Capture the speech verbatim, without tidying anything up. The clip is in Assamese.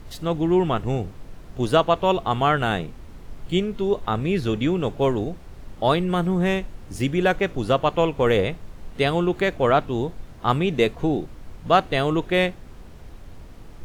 কৃষ্ণগুৰুৰ মানুহ, পূজা পাতল আমাৰ নাই, কিন্তু আমি যদিও নকৰোঁ, অইন মানুহে যিবিলাকে পূজা পাতল কৰে তেওঁলোকে কৰাটো আমি দেখোঁ বা তেওঁলোকে